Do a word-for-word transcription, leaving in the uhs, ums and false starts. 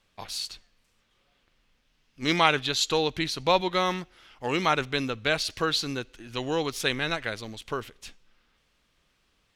lost. We might have just stole a piece of bubble gum, or we might have been the best person that the world would say, man, that guy's almost perfect.